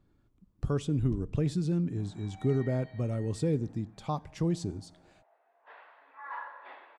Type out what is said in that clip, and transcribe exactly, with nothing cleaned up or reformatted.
person who replaces him is, is good or bad, but I will say that the top choices